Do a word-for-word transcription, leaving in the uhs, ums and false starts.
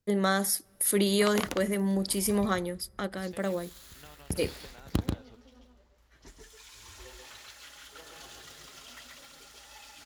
El más frío después de muchísimos años ¿En acá en serio? Paraguay. No, no, no Sí. sabía nada sobre eso.